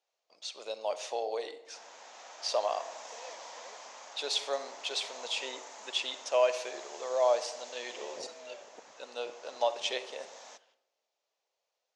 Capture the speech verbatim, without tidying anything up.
It's within like four weeks, somehow. Just from just from the cheap the cheap Thai food, all the rice and the noodles and the and the and like the chicken.